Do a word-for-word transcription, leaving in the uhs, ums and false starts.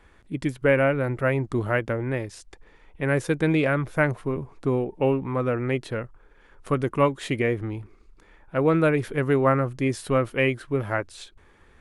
It is better than trying to hide our nest, and I certainly am thankful to old Mother Nature for the cloak she gave me. I wonder if every one of these twelve eggs will hatch.